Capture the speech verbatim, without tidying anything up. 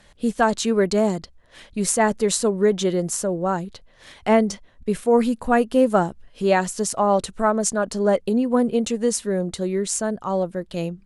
He thought you were dead. You sat there so rigid and so white. And, before he quite gave up, he asked us all to promise not to let anyone enter this room till your son Oliver came.